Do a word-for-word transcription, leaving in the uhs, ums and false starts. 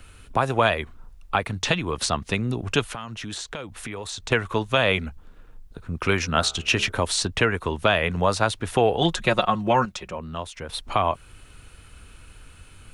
By the way, I can tell you of something that would have found you scope for your satirical vein. The conclusion as to Chichikov's satirical vein was, as before, altogether unwarranted on Nozdrev's part.